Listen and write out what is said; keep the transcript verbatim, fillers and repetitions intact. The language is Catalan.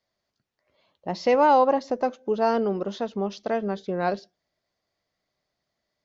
La seva obra ha estat exposada en nombroses mostres nacionals i internacionals.